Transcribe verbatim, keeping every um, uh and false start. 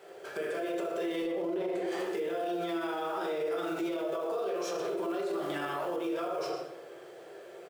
Prekarietate honek eragina handia dauka, gero sartuko naiz, baina hori da,